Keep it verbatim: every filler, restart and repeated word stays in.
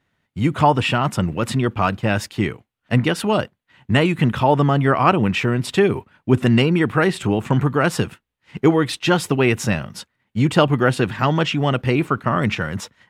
You call the shots on what's in your podcast queue. And guess what? Now you can call them on your auto insurance too with the Name Your Price tool from Progressive. It works just the way it sounds. You tell Progressive how much you want to pay for car insurance,